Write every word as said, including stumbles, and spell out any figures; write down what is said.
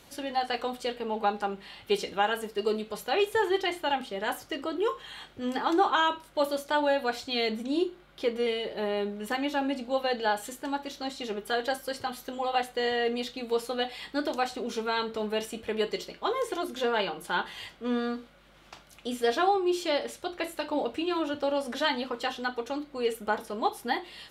Sobie na taką wcierkę mogłam tam, wiecie, dwa razy w tygodniu postawić. Zazwyczaj staram się raz w tygodniu. No a w pozostałe właśnie dni, kiedy y, zamierzam myć głowę dla systematyczności, żeby cały czas coś tam stymulować, te mieszki włosowe, no to właśnie używałam tą wersji prebiotycznej. Ona jest rozgrzewająca. Mm. I zdarzało mi się spotkać z taką opinią, że to rozgrzanie, chociaż na początku jest bardzo mocne,